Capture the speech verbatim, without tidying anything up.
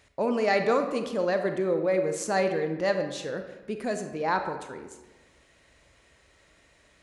Only I don't think he'll ever do away with cider in Devonshire because of the apple trees.